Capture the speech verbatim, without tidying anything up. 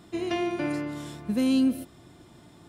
Vem